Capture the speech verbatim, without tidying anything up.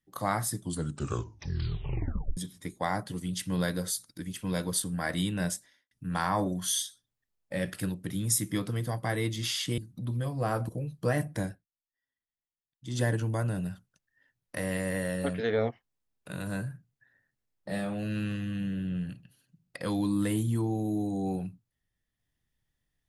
clássicos da literatura de oitenta e quatro, vinte mil léguas, vinte mil léguas submarinas, Maus, é, Pequeno Príncipe. Eu também tenho uma parede cheia do meu lado, completa, de Diário de um Banana. Ah, que É, legal. aham. É um. Eu leio.